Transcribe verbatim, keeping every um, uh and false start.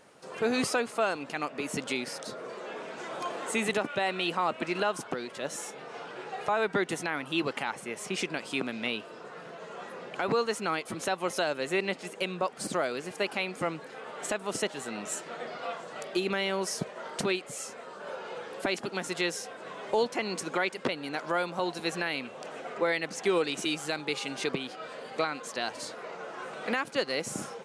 For who so firm cannot be seduced? Caesar doth bear me hard, but he loves Brutus. If I were Brutus now and he were Cassius, he should not humour me. I will this night from several servers in at his inbox throw, as if they came from several citizens. Emails, tweets, Facebook messages, all tending to the great opinion that Rome holds of his name, wherein obscurely Caesar's ambition shall be glanced at. And after this,